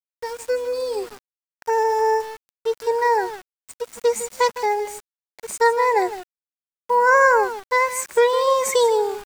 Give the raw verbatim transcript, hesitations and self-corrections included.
Constantly. Uh, we can know. sixty seconds. It's a minute. Wow, that's crazy.